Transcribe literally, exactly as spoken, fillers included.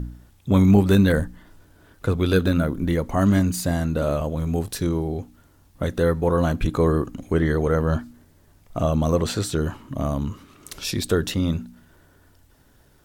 when we moved in there, because we lived in the, the apartments, and uh, when we moved to right there, borderline Pico or Whittier or whatever, uh, my little sister, um, she's thirteen.